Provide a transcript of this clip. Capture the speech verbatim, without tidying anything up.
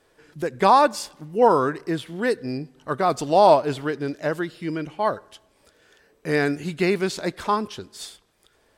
that God's word is written, or God's law is written in every human heart. And he gave us a conscience.